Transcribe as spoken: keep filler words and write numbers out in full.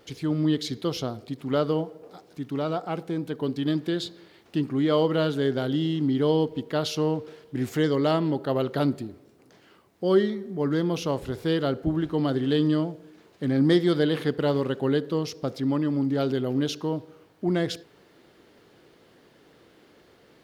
exposición muy exitosa titulado, titulada Arte entre continentes, que incluía obras de Dalí, Miró, Picasso, Wilfredo Lam o Cavalcanti. Hoy volvemos a ofrecer al público madrileño, en el medio del eje Prado Recoletos, Patrimonio Mundial de la UNESCO, una exposición